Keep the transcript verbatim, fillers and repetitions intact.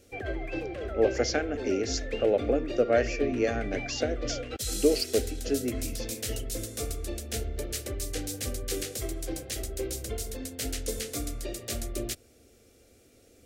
A la façana est, a la planta baixa, hi ha annexats dos petits edificis.